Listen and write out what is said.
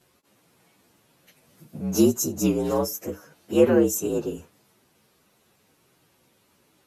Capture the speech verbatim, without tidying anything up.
Дети девяностых. Первые серии.